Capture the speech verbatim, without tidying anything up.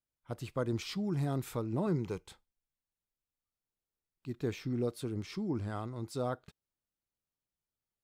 Hat dich bei dem Schulherrn verleumdet. Geht der Schüler zu dem Schulherrn und sagt: